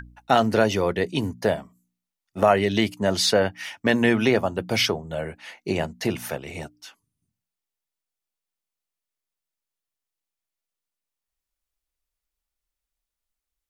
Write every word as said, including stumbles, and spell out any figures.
Andra gör det inte. Varje liknelse med nu levande personer är en tillfällighet.